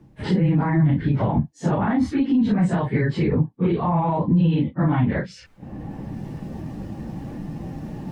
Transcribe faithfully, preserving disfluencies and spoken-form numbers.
to the environment, people. So I'm speaking to myself here too. We all need reminders.